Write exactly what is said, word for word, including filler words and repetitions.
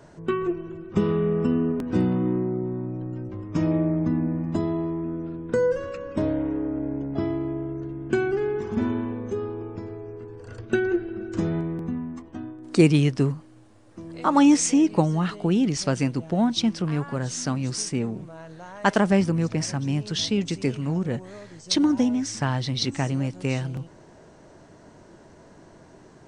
Querido, amanheci com um arco-íris fazendo ponte entre o meu coração e o seu. Através do meu pensamento cheio de ternura, te mandei mensagens de carinho eterno.